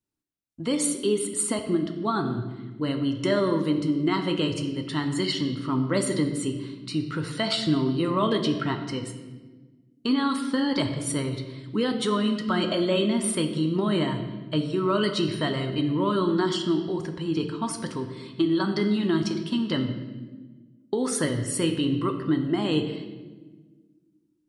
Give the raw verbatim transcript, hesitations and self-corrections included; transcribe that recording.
This is segment one, where we delve into navigating the transition from residency to professional urology practice. In our third episode, we are joined by Elena Segui-Moya, a urology fellow in Royal National Orthopaedic Hospital in London, United Kingdom. Also, Sabine Brookman-May,